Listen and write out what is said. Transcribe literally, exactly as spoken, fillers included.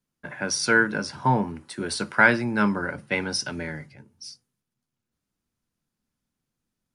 It has served as home to a surprising number of famous Americans.